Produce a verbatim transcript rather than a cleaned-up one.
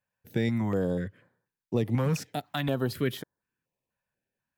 thing where, like most, I, I never switched.